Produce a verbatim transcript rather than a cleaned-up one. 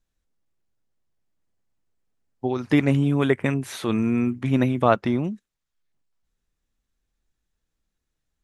बोलती नहीं हूँ लेकिन सुन भी नहीं पाती हूँ।